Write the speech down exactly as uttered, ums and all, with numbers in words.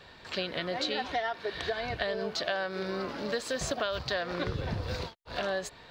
clean energy, and um, this is about um, uh,